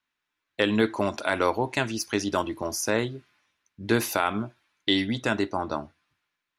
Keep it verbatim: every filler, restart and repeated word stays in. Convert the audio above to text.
Elle ne compte alors aucun vice-président du conseil, deux femmes et huit indépendants.